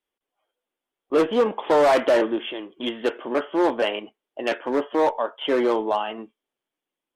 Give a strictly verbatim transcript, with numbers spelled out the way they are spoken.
Lithium chloride dilution uses a peripheral vein and a peripheral arterial line.